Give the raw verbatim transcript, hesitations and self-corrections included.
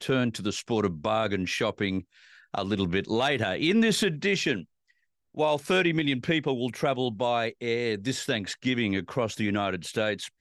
turn to the sport of bargain shopping a little bit later. In this edition, while thirty million people will travel by air this Thanksgiving across the United States,